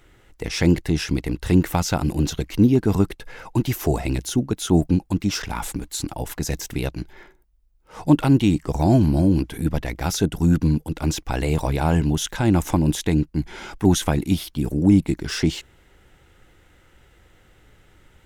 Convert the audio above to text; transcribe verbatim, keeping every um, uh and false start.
der Schenktisch mit dem Trinkwasser an unsere Knie gerückt und die Vorhänge zugezogen und die Schlafmützen aufgesetzt werden. Und an die Grand Monde über der Gasse drüben und ans Palais Royal muß keiner von uns denken, bloß weil ich die ruhige Geschichte